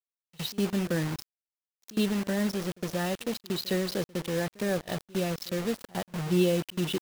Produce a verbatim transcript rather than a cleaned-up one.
Mister Stephen Burns. Stephen Burns is a physiatrist who serves as the Director of F B I Service at the V A Puget